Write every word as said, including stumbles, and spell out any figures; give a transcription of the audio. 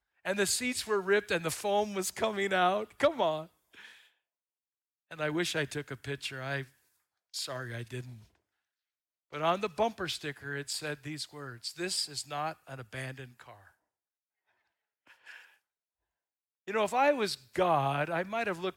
And the seats were ripped and the foam was coming out. Come on. And I wish I took a picture. I'm sorry I didn't. But on the bumper sticker, it said these words, "This is not an abandoned car." You know, if I was God, I might have looked